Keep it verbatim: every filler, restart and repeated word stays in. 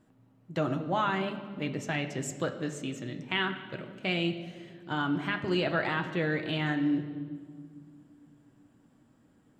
Don't know why they decided to split this season in half, but okay. Um, Happily Ever After and